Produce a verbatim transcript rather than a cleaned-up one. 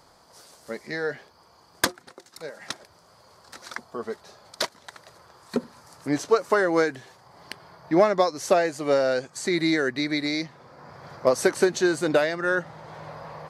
right here, there, perfect. When you split firewood, you want about the size of a C D or a D V D, about six inches in diameter.